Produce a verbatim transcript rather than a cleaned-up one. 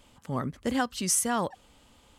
form that helps you sell